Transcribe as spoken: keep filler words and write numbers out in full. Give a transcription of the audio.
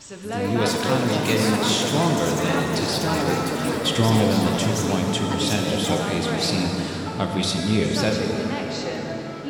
The U S economy getting stronger than anticipated, stronger than the two point two percent or so pace we've seen of recent years. That,